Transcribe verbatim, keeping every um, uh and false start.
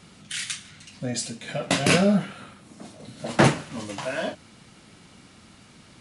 Place the cut there on the back.